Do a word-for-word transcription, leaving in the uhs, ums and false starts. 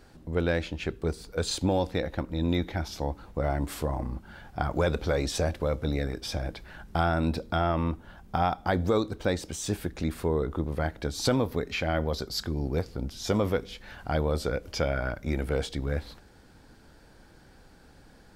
relationship with a small theatre company in Newcastle, where I'm from, uh, where the play's set, where Billy Elliot's set. And um, uh, I wrote the play specifically for a group of actors, some of which I was at school with, and some of which I was at uh, university with.